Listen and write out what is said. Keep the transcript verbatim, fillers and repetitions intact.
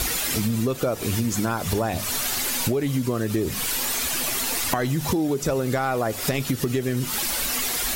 and you look up and he's not black, what are you going to do? Are you cool with telling God, like, thank you for giving